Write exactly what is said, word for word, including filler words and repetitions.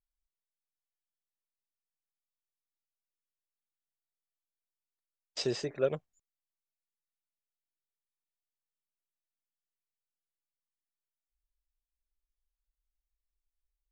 Sí, sí, claro.